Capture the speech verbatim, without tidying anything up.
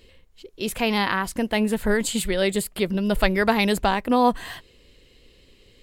he's kind of asking things of her and she's really just giving him the finger behind his back and all.